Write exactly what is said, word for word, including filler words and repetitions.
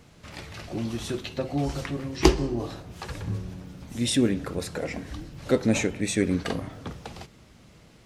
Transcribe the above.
Какого-нибудь все-таки такого, который уже было. Веселенького, скажем. Как насчет веселенького?